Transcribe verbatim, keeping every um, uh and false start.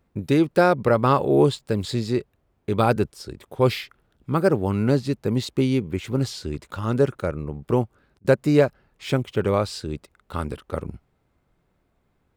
دیوتا برہما اوس تٔمۍ سٕنٛزِ عبادت سۭتۍ خۄش مگر ووٚننَس زِ تٔمِس پیٚیہِ وشنوَس سۭتۍ خانٛدر کرنہٕ برٛونٛہہ دتیہ شنکھچوڈاہس سۭتۍ خانٛدر کرُن۔